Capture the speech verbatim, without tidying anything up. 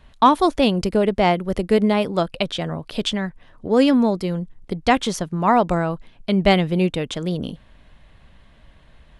Awful thing to go to bed with a goodnight look at General Kitchener, William Muldoon, the Duchess of Marlborough, and Benvenuto Cellini.